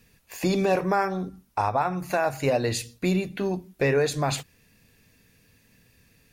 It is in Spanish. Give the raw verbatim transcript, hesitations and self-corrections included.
Zimmermann avanza hacia el espíritu pero es más